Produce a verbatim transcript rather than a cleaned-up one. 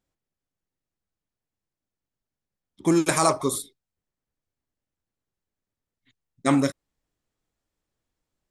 كل حلقه بقصه. جامده.